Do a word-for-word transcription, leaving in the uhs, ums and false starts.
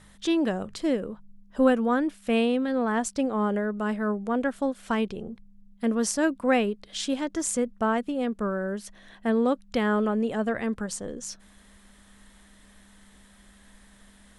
Jingo, too, who had won fame and lasting honor by her wonderful fighting, and was so great she had to sit by the emperors and look down on the other empresses.